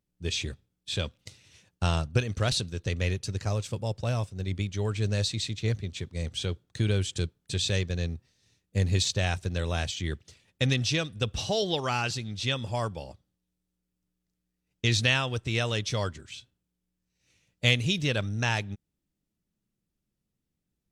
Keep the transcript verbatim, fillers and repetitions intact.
this year. So, uh, but impressive that they made it to the college football playoff and that he beat Georgia in the S E C championship game. So kudos to, to Saban and, and his staff in their last year. And then Jim, the polarizing Jim Harbaugh is now with the L A Chargers. And he did a mag